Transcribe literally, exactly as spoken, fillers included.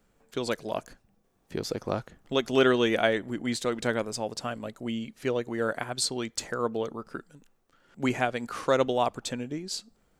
Feels like luck. Feels like luck. Like literally, I we, we used to we talk about this all the time. Like we feel like we are absolutely terrible at recruitment. We have incredible opportunities,